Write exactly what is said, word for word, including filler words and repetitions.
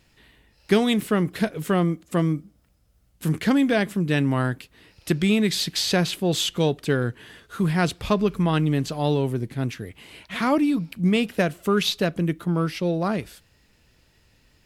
going from from from from coming back from Denmark to being a successful sculptor who has public monuments all over the country. How do you make that first step into commercial life?